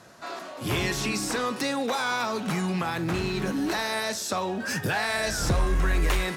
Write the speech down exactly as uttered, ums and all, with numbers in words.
Yeah, she's something wild, you might need a lasso, lasso, bring it in.